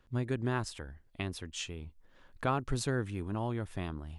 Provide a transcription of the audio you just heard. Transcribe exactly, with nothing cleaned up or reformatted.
"My good master," answered she, "God preserve you and all your family.